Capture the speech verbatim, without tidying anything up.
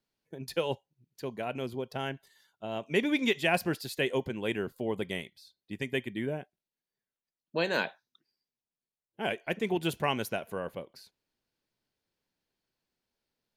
until until God knows what time. Uh, maybe we can get Jaspers to stay open later for the games. Do you think they could do that? Why not? All right, I think we'll just promise that for our folks.